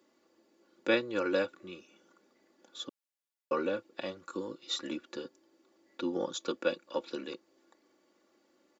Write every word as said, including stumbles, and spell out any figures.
Bend your left knee so your left ankle is lifted towards the back of the leg.